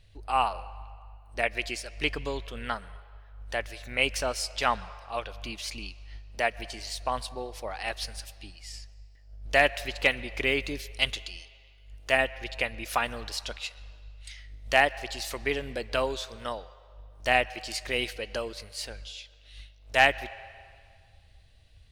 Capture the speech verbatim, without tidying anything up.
to all, that which is applicable to none, that which makes us jump out of deep sleep, that which is responsible for our absence of peace, that which can be creative entity, that which can be final destruction, that which is forbidden by those who know, that which is craved by those in search, that which